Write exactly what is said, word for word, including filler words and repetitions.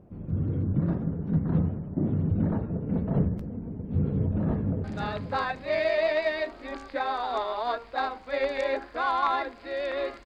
На заре дівчата виходять.